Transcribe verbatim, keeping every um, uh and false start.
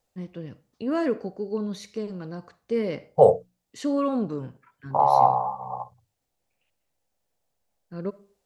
えっとね、いわゆる国語の試験がなくて、ほう。小論文なんですよ。ああ、ろ